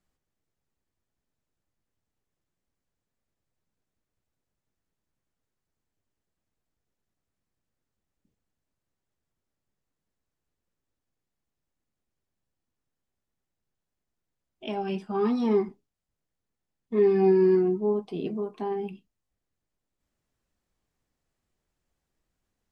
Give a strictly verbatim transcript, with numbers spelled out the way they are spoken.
Eo ơi khó nha. À, vô tỷ vô tai.